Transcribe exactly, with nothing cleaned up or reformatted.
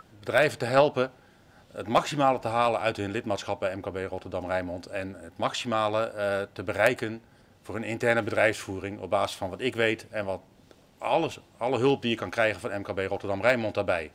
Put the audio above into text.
bedrijven te helpen het maximale te halen uit hun lidmaatschap bij M K B Rotterdam Rijnmond en het maximale uh, te bereiken voor hun interne bedrijfsvoering op basis van wat ik weet en wat alles, alle hulp die je kan krijgen van M K B Rotterdam Rijnmond daarbij.